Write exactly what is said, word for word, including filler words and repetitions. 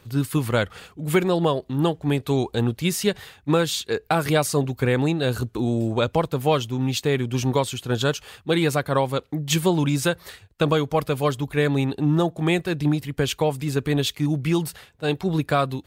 de fevereiro. O governo alemão não comentou a notícia, mas há reação do Kremlin. A, o, a porta-voz do Ministério dos Negócios Estrangeiros, Maria Zakharova, desvaloriza. Também o porta-voz do Kremlin não comenta. Dmitry Peskov diz apenas que o Bild tem publicado